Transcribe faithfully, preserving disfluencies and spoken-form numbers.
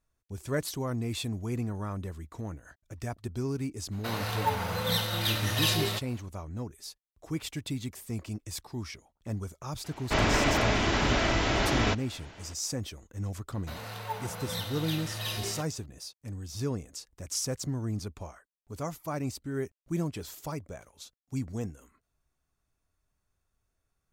With threats to our nation waiting around every corner, adaptability is more important. When conditions change without notice, quick strategic thinking is crucial. And with obstacles consistently, determination is essential in overcoming them. It's this willingness, decisiveness, and resilience that sets Marines apart. With our fighting spirit, we don't just fight battles, we win them.